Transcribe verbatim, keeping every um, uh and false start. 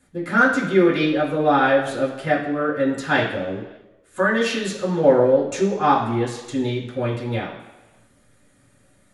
The contiguity of the lives of Kepler and Tycho furnishes a moral too obvious to need pointing out.